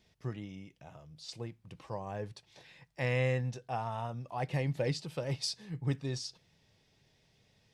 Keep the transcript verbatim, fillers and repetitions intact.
pretty um, sleep deprived, and um, I came face to face with this